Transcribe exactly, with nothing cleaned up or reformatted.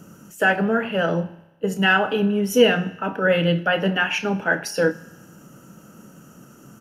Sagamore Hill is now a museum operated by the National Park Service.